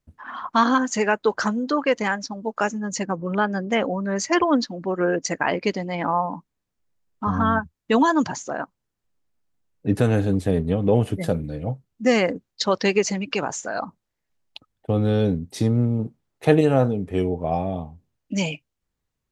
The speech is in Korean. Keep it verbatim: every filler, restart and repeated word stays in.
아, 제가 또 감독에 대한 정보까지는 제가 몰랐는데 오늘 새로운 정보를 제가 알게 되네요. 아하, 음, 영화는 봤어요. 이터널 선샤인이요? 너무 네. 좋지 않나요? 네, 저 되게 재밌게 봤어요. 저는 짐 캐리라는 배우가 네.